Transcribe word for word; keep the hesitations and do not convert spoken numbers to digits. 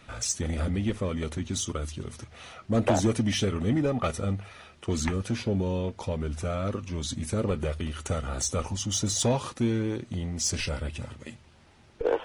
هست، یعنی همه فعالیتایی که صورت گرفته. من توضیحات بیشتر رو نمیدم، قطعا توضیحات شما کاملتر، جزئی‌تر و دقیق‌تر هست در خصوص ساخت این سه شهرک اربعین.